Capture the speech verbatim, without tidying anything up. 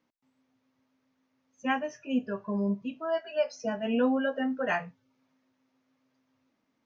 Se ha descrito como un tipo de epilepsia del lóbulo temporal.